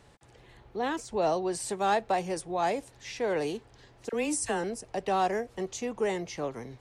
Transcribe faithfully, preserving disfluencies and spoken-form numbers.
Lasswell was survived by his wife, Shirley, three sons, a daughter, and two grandchildren.